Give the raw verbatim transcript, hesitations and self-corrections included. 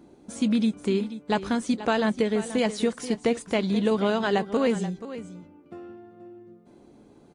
Sensibilité, la principale intéressée assure que ce texte allie l'horreur à la poésie.